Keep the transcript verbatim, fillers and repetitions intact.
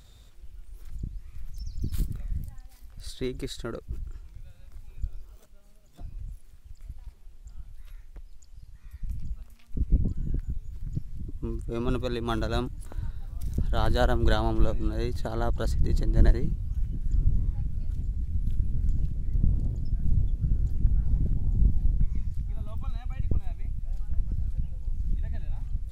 శ్రీకృష్ణుడు వేమనపల్లి మండలం రాజారం గ్రామంలో ఉన్నది. చాలా ప్రసిద్ధి చెందినది.